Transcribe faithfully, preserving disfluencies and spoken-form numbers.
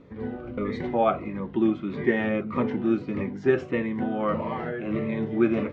It was taught, you know, blues was dead, country blues didn't exist anymore, and, and within a